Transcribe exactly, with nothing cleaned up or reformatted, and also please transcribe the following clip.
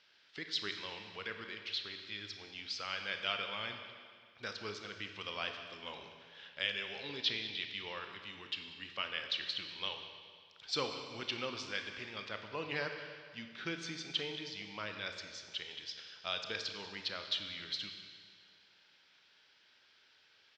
fixed rate loan, whatever the interest rate is when you sign that dotted line, that's what it's going to be for the life of the loan. And it will only change if you are if you were to refinance your student loan. So what you'll notice is that depending on the type of loan you have, you could see some changes, you might not see some changes. Uh, it's best to go reach out to your student